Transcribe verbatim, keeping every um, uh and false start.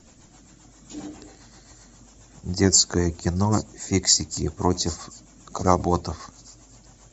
детское кино фиксики против кработов